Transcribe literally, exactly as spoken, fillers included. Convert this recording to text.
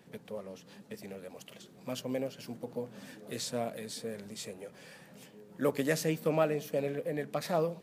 respecto a los vecinos de Móstoles. Más o menos es un poco ese es el diseño. Lo que ya se hizo mal en, su, en, el, en el pasado